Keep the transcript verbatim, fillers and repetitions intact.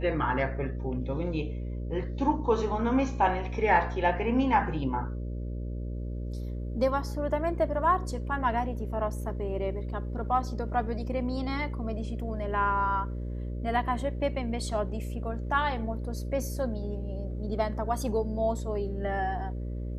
male a quel punto. Quindi il trucco secondo me sta nel crearti la cremina prima. Devo assolutamente provarci e poi magari ti farò sapere, perché a proposito proprio di cremine, come dici tu, nella, nella cacio e pepe invece ho difficoltà e molto spesso mi, mi diventa quasi gommoso il,